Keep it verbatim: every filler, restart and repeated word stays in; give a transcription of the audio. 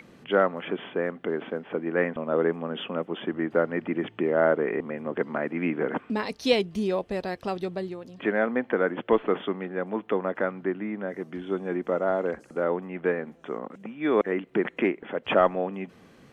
Giamo c'è sempre, senza di lei non avremmo nessuna possibilità né di respirare e meno che mai di vivere. Ma chi è Dio per Claudio Baglioni? Generalmente la risposta assomiglia molto a una candelina che bisogna riparare da ogni vento. Dio è il perché facciamo ogni